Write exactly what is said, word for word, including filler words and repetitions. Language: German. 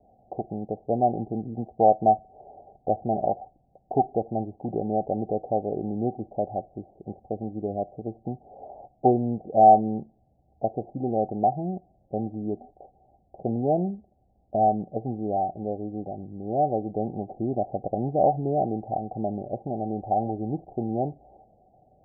gucken, dass wenn man intensiven Sport macht, dass man auch guckt, dass man sich gut ernährt, damit der Körper eben die Möglichkeit hat, sich entsprechend wieder herzurichten. Und ähm, was ja viele Leute machen, wenn sie jetzt trainieren, ähm, essen sie ja in der Regel dann mehr, weil sie denken, okay, da verbrennen sie auch mehr, an den Tagen kann man mehr essen und an den Tagen, wo sie nicht trainieren,